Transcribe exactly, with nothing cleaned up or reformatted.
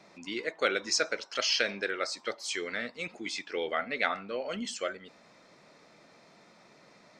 quindi è quella di saper trascendere la situazione in cui si trova, negando ogni sua limitazione.